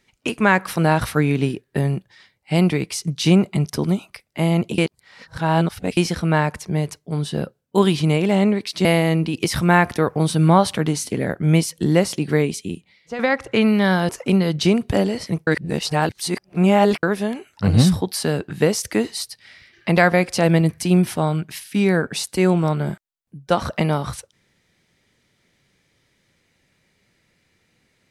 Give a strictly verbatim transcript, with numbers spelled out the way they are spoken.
Ik maak vandaag voor jullie een Hendrick's Gin and Tonic. En ik ga nog deze gemaakt met onze originele Hendrick's Gin. En die is gemaakt door onze master distiller, Miss Leslie Gracie. Zij werkt in, uh, in de Gin Palace in Irvine, aan de Schotse westkust. En daar werkt zij met een team van vier steelmannen, dag en nacht.